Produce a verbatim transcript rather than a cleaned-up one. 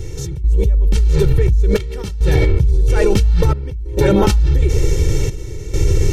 We have a face to face and make contact. The title held by me and my bitch.